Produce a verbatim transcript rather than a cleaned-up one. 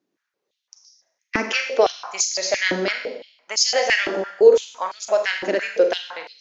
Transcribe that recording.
Aquest pot, discrecionalment, deixar de fer un concurs o no es votar el crèdit total previst.